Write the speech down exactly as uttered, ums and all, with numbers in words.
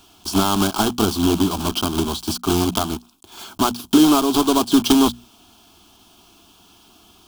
známe aj pre zmluvy o mlčanlivosti s klientami. Mať vplyv na rozhodovaciu činnosť